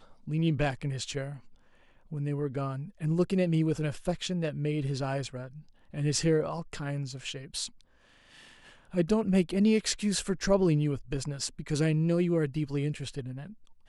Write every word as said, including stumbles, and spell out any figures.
leaning back in his chair when they were gone and looking at me with an affection that made his eyes red and his hair all kinds of shapes. I don't make any excuse for troubling you with business because I know you are deeply interested in it.